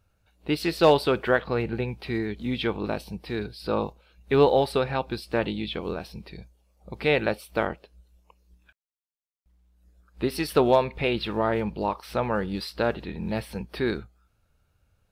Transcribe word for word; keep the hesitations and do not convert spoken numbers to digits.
This is also directly linked to UJOVA lesson two, so it will also help you study UJOVA lesson two. Okay, let's start. This is the one-page writing block summary you studied in lesson two.